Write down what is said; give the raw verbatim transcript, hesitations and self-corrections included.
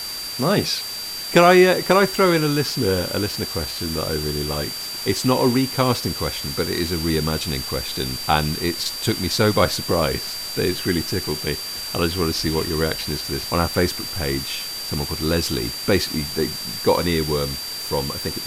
Nice. Can I uh, can I throw in a listener a listener question that I really liked? It's not a recasting question, but it is a reimagining question, and it took me so by surprise that it's really tickled me, and I just want to see what your reaction is to this. On our Facebook page, someone called Leslie, basically they got an earworm from, I think it